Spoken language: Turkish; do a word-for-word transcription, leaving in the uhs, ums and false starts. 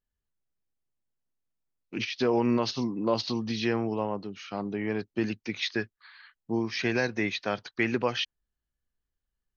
İşte onu nasıl nasıl diyeceğimi bulamadım şu anda. Yönetmelikte işte bu şeyler değişti artık. Belli başlı